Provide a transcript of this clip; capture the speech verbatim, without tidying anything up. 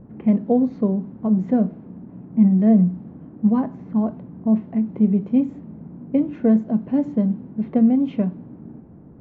can also observe and learn what sort of activities interest a person with dementia.